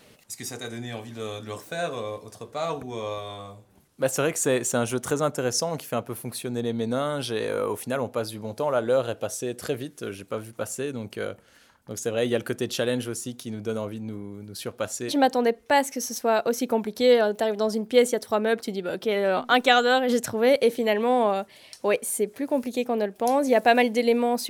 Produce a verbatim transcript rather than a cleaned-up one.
Est-ce que ça t'a donné envie de, de le refaire euh, autre part ou euh... Bah, c'est vrai que c'est, c'est un jeu très intéressant qui fait un peu fonctionner les méninges et euh, au final on passe du bon temps. Là, l'heure est passée très vite, j'ai pas vu passer, donc, euh, donc c'est vrai, il y a le côté challenge aussi qui nous donne envie de nous, nous surpasser. Je m'attendais pas à ce que ce soit aussi compliqué. Tu arrives dans une pièce, il y a trois meubles, tu dis bah, ok, euh, un quart d'heure et j'ai trouvé. Et finalement, euh, ouais, c'est plus compliqué qu'on ne le pense. Il y a pas mal d'éléments